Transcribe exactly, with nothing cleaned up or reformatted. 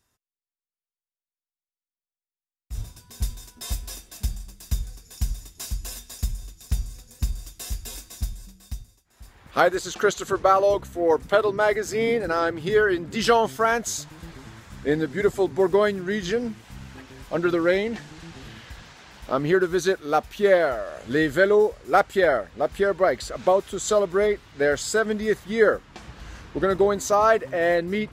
Hi, this is Christopher Balog for Pedal Magazine, and I'm here in Dijon, France, in the beautiful Bourgogne region, under the rain. I'm here to visit Lapierre, Les Vélos Lapierre, Lapierre Bikes, about to celebrate their seventieth year. We're going to go inside and meet